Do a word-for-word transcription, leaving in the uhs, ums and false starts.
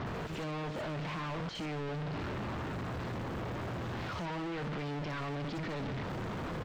skills of how to calm your brain down. Like you could